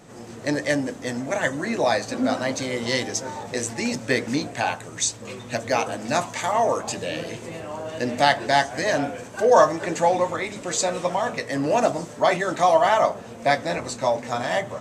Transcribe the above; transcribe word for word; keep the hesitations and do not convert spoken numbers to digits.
And, and, and what I realized in about nineteen eighty-eight is, is these big meat packers have got enough power today. In fact, back then, four of them controlled over eighty percent of the market. And one of them, right here in Colorado, back then it was called ConAgra.